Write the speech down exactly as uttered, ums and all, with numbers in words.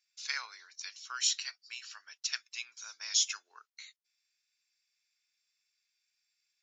failure that first kept me from attempting the masterwork.